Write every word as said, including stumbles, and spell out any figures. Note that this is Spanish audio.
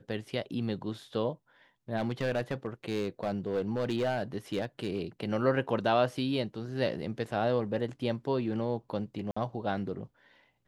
Persia y me gustó. Me da mucha gracia porque cuando él moría decía que, que no lo recordaba así, entonces eh, empezaba a devolver el tiempo y uno continuaba jugándolo.